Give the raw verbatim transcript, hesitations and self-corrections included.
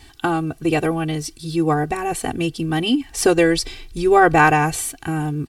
Um, the other one is you are a badass at making money. So there's you are a badass um,